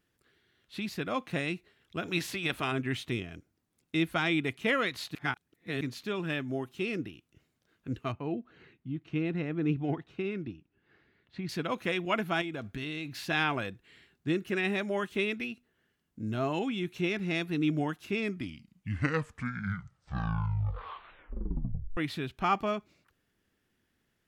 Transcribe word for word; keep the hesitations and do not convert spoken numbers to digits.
She said, okay, let me see if I understand. If I eat a carrot stick, I can still have more candy. No, you can't have any more candy. She said, okay, what if I eat a big salad? Then can I have more candy? No, you can't have any more candy. You have to eat food. He says, Papa,